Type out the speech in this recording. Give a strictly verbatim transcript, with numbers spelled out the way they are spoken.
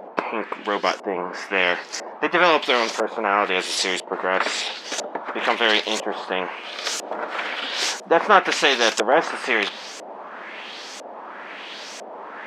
pink robot things there. They develop their own personality as the series progresses. Become very interesting. That's not to say that the rest of the series